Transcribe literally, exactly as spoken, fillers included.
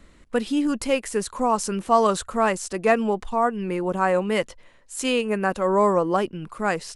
But he who takes his cross and follows Christ again will pardon me what I omit, seeing in that aurora lighten Christ.